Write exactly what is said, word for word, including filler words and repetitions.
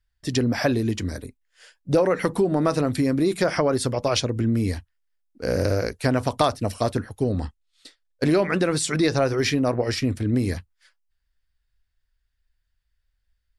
الناتج المحلي الإجمالي. دور الحكومة مثلا في أمريكا حوالي سبعة عشر بالمئة كنفقات نفقات الحكومة. اليوم عندنا في السعودية ثلاثة وعشرين أربعة وعشرين بالمئة.